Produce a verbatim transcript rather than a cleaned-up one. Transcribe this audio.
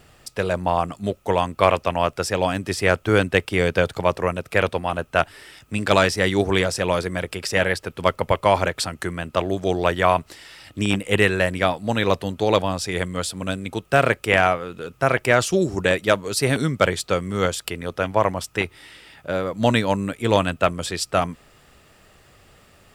Mukkulan kartanoa, että siellä on entisiä työntekijöitä, jotka ovat ruvenneet kertomaan, että minkälaisia juhlia siellä on esimerkiksi järjestetty vaikkapa kahdeksankymmentäluvulla ja niin edelleen, ja monilla tuntuu olevan siihen myös semmoinen niin kuin tärkeä, tärkeä suhde ja siihen ympäristöön myöskin, joten varmasti moni on iloinen tämmöisistä